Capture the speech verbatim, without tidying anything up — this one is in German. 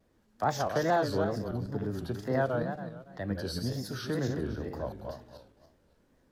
Waschkeller sollen gut belüftet werden, damit es nicht zu Schimmelbildung kommt.